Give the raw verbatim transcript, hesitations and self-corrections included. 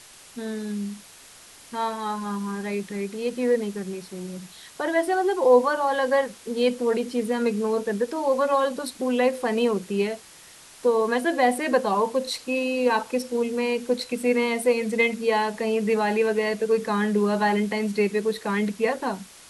हम्म। हाँ हाँ हाँ हाँ, राइट राइट, ये चीजें नहीं करनी चाहिए। पर वैसे मतलब ओवरऑल अगर ये थोड़ी चीजें हम इग्नोर कर दे तो ओवरऑल तो स्कूल लाइफ फनी होती है। तो मैं सब वैसे बताओ कुछ कि आपके स्कूल में कुछ किसी ने ऐसे इंसिडेंट किया, कहीं दिवाली वगैरह पे कोई कांड हुआ, वैलेंटाइंस डे पे कुछ कांड किया था?